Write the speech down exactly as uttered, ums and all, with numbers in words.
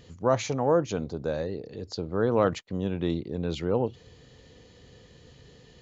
Russian origin today. It's a very large community in Israel.